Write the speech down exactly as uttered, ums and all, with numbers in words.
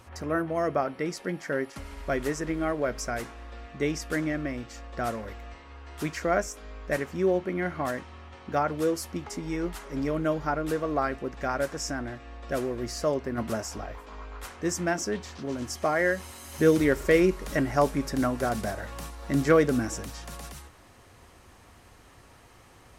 to learn more about Dayspring Church by visiting our website, dayspring m h dot org. We trust that if you open your heart, God will speak to you and you'll know how to live a life with God at the center that will result in a blessed life. This message will inspire, build your faith, and help you to know God better. Enjoy the message.